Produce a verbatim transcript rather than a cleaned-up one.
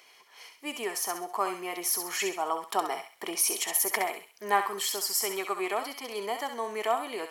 Vidio sam u kojoj mjeri su uživala u tome, prisjeća se Gray. Nakon što su se njegovi roditelji nedavno umirovili od